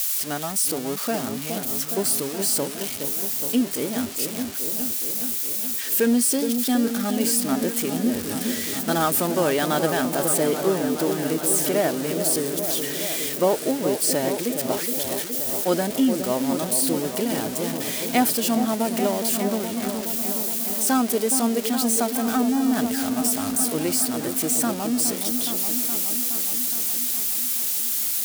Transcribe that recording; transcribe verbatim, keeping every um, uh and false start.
mellan stor skönhet och stor sorg. Inte egentligen. För musiken han lyssnade till nu, när han från början hade väntat sig ungdomligt skrällig musik, var outsägligt vacker, och den ingav honom stor glädje eftersom han var glad från början. Samtidigt som det kanske satt en annan människa någonstans och lyssnade till samma musik.